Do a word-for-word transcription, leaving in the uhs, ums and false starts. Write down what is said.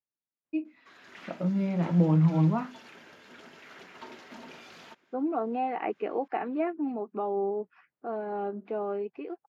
Trời ơi, nghe lại bồi hồi quá. Đúng rồi, nghe lại, kiểu, cảm giác một bầu, ờ, trời ký ức